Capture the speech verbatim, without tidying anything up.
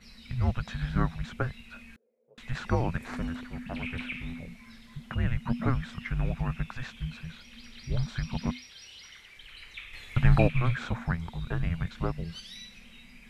In order to deserve respect, he discarded sinister apologies for evil. He clearly proposed such an order of existences, one super that involved no suffering on any of its levels.